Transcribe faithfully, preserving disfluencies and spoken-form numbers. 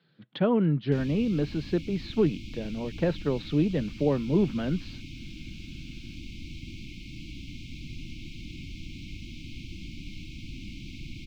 Tone Journey, Mississippi Suite, an orchestral suite in four movements.